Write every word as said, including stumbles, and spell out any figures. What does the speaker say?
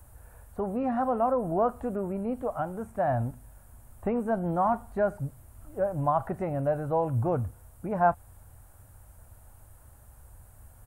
So we have a lot of work to do. We need to understand things are not just uh, marketing and that is all good. We have